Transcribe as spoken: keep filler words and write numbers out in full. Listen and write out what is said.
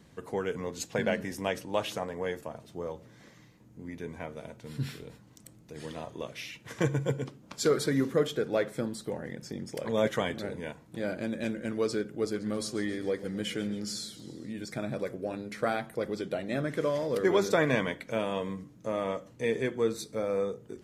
record it, and it'll just play back these nice, lush-sounding WAV files. Well, we didn't have that, and uh, they were not lush. so, so you approached it like film scoring. It seems like. Well, I tried to, right? yeah. Yeah, and, and, and was it was it mostly like the missions? You just kind of had like one track. Like, was it dynamic at all? Or it was, was it... dynamic. Um, uh, it, it was uh,